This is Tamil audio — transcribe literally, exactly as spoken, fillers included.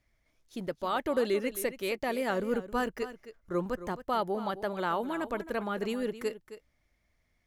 இந்த பாட்டோட லிரிக்ஸ கேட்டாலே அருவருப்பா இருக்கு. ரொம்ப தப்பாவும் மத்தவங்கள அவமானப்படுத்துற மாதிரியும் இருக்கு.